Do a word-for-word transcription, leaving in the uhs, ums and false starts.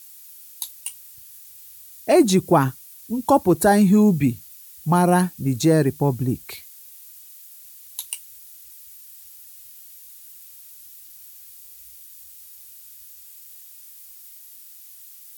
E jikwa nkọpụta ihe ubi mara Niger Republic.